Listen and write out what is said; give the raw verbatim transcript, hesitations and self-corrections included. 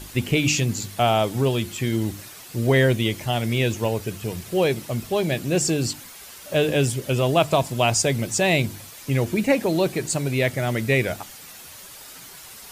indications uh, really to where the economy is relative to employ, employment. And this is, as, as I left off the last segment saying, you know, if we take a look at some of the economic data,